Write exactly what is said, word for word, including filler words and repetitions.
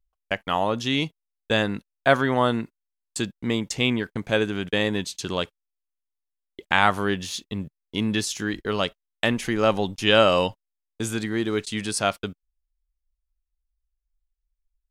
technology, then everyone, to maintain your competitive advantage to like the average in industry or like entry level Joe, is the degree to which you just have to